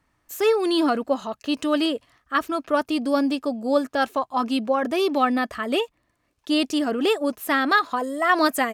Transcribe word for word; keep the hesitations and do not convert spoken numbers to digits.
जसै उनीहरूको हक्की टोली आफ्नो प्रतिद्वन्द्वीको गोलतर्फ अघि बढ्दै बढ्न थाले, केटीहरूले उत्साहमा हल्ला मचाए।